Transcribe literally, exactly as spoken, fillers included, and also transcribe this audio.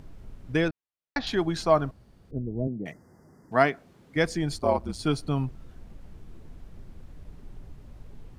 There's last year we saw them in the run game, right? Getsy installed the system.